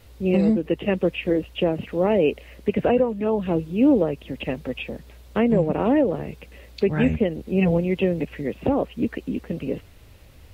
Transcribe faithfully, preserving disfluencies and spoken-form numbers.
you know, mm-hmm. that the temperature is just right, because I don't know how you like your temperature. I know mm-hmm. what I like, but right. you can, you know, when you're doing it for yourself, you can, you can be a